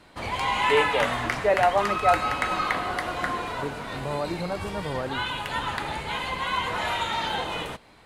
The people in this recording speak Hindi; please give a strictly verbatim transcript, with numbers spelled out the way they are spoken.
ठीक है, इसके अलावा मैं क्या भवाली खाना तो ना भवाली